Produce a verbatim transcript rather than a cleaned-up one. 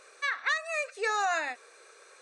안녕하세요.